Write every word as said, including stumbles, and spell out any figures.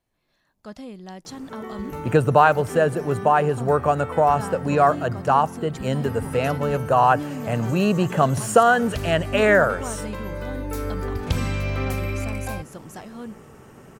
Có thể là chăn áo ấm. Because the Bible says it was by His work on the cross that we are adopted into the family of God and we become sons and heirs.